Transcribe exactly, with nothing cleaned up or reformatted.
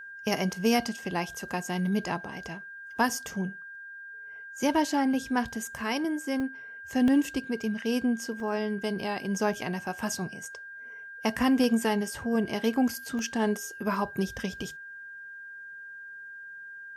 Er entwertet vielleicht sogar seine Mitarbeiter. Was tun? Sehr wahrscheinlich macht es keinen Sinn, vernünftig mit ihm reden zu wollen, wenn er in solch einer Verfassung ist. Er kann wegen seines hohen Erregungszustands überhaupt nicht richtig